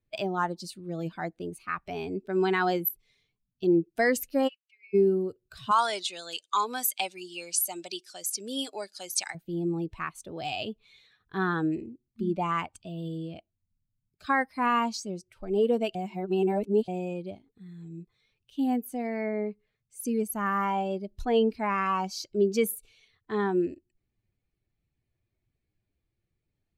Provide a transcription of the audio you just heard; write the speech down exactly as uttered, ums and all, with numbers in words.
a lot of just really hard things happen. From when I was in first grade through college, really, almost every year, somebody close to me or close to our family passed away. Um, be that a car crash, there's a tornado that hit her manor with me, um, cancer, suicide, plane crash. I mean, just um,